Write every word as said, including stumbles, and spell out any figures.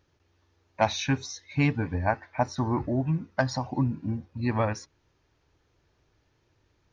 Das Schiffshebewerk hat sowohl oben als auch unten jeweils